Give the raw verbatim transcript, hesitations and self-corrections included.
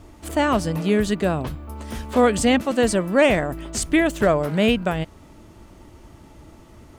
thousand years ago. For example, there's a rare spear thrower made by